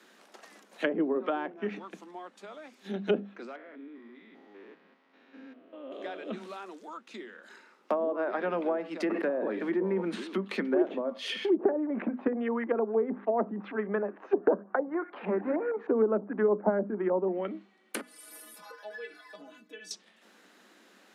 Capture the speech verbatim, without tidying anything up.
Hey, we're back. Work for Martelli? Because I got a new line of work here. Oh, that, I don't know why he did that. We didn't even spook him that much. We can't even continue. We gotta wait forty-three minutes. Are you kidding? So we'll have to do a part of the other one. Oh, wait. Oh, there's...